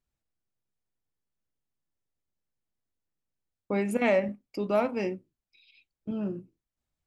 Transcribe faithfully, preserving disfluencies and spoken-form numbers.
Pois é, tudo a ver. Hum.